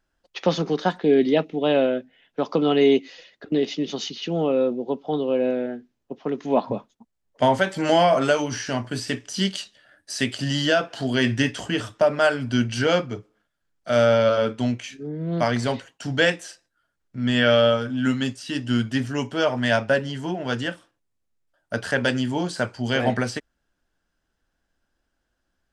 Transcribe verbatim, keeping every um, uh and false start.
Tu penses au contraire que l'I A pourrait, euh, genre comme dans les, comme dans les films de science-fiction, euh, reprendre le, reprendre le pouvoir, quoi. Enfin, en fait, moi, là où je suis un peu sceptique, c'est que l'I A pourrait détruire pas mal de jobs. Euh, donc, Hmm. par exemple, tout bête, mais euh, le métier de développeur, mais à bas niveau, on va dire, à très bas niveau, ça pourrait Ouais. remplacer.